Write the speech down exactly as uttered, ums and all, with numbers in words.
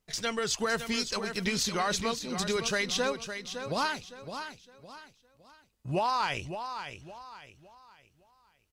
X number of square feet that we can do cigar smoking to do a trade show? Why? Why? Why? Why? Why? Why? Why?